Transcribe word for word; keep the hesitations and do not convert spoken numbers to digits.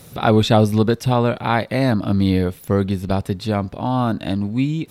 I wish I was a little bit taller. I am Amir. Ferg is about to jump on, and we